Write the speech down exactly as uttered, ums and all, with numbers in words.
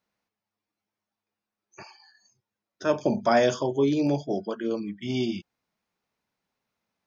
ถ้าผมไปเขาก็ยิ่งโมโหกว่าเดิมอีกพี่